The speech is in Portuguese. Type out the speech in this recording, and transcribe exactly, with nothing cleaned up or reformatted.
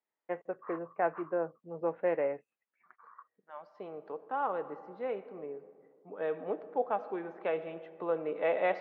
essas coisas que a vida nos oferece. Não, sim, total, é desse jeito mesmo. É muito poucas coisas que a gente plane é é